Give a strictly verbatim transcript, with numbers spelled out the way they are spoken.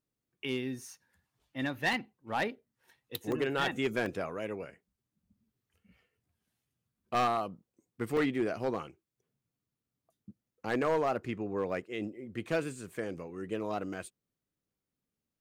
is an event, right? It's We're going to knock the event out right away. Uh, before you do that, hold on. I know a lot of people were like, in because this is a fan vote, we were getting a lot of messages.